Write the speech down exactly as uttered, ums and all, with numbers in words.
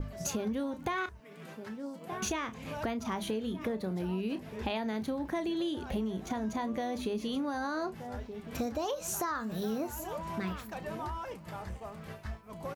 潜入大潜入大下，观察水里各种的鱼，还要拿出乌克丽丽陪你唱唱歌，学习英文哦。Today's song is my